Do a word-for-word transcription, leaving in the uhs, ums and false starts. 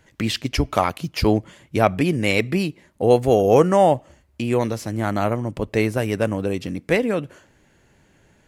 Piškiću, kakiću, ja bi, ne bi, ovo, ono, i onda sam ja naravno poteza jedan određeni period